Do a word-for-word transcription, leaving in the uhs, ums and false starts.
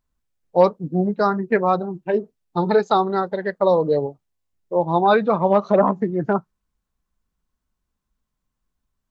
और घूम के आने के बाद में भाई हमारे सामने आकर के खड़ा हो गया वो। तो हमारी जो हवा खराब हुई है ना।